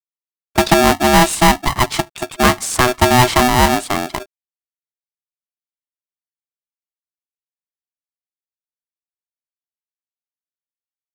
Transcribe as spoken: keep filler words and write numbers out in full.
Kendini açık tutmak sorun yaşamıyor sence?